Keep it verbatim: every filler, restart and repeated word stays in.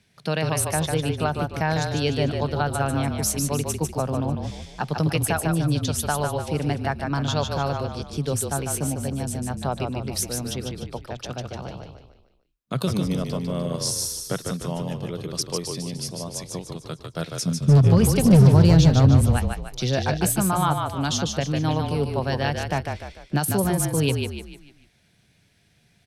ktorého z každej výplaty každý jeden odvádzal nejakú symbolickú korunu. A potom, keď sa u nich niečo stalo vo firme, tak manželka alebo deti dostali sumu peniaze na to, aby mohli v svojom živote pokračovať ďalej. Ako sme my na tom percentuálne podľa teba s poistením Slováci, koľko tak percent? No poistevní hovoria, že veľmi zle. Čiže ak by som mala tú našu terminológiu povedať, tak na Slovensku je